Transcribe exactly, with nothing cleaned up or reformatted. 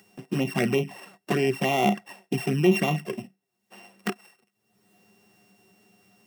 me salvé, pero esa, es un desastre.